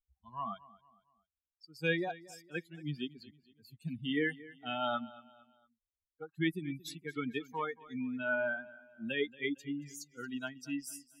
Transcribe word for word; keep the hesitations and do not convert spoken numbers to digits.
All right. So, so yeah, electronic music, as you, as you can hear, um, got created in Chicago and Detroit in the uh, late eighties, early nineties.